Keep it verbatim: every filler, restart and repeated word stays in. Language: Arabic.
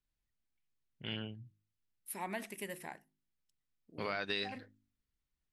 مم. فعملت كده فعلا. وبعدين؟